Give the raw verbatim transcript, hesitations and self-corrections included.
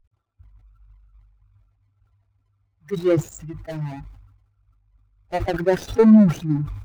Грязь святая. А тогда что нужно?